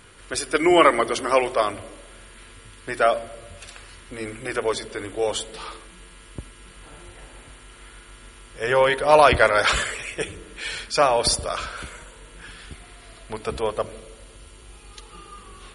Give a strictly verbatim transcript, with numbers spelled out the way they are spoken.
Me sitten nuoremmat, jos me halutaan, niitä, niin niitä voi sitten niin kuin ostaa. Ei ole alaikäraja, saa ostaa. Mutta tuota,